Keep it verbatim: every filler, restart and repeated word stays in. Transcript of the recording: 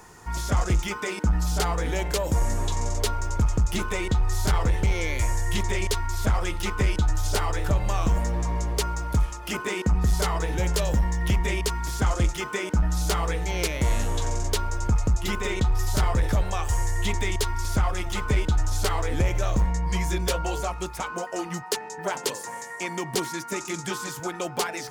Shawty, get they, shawty, let go. Get they, shawty, in. Get they, shawty, get they, shawty, come on. Get they, shawty, let go. Get they, shawty, get they, shawty, in. Get they, shawty, come on. Get they, shawty, get they, shawty, let go. Knees and elbows off the top, we're on you rappers. In the bushes taking dishes when nobody's